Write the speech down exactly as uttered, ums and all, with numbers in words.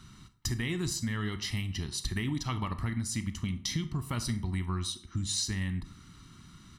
Today, the scenario changes. Today, we talk about a pregnancy between two professing believers who sinned.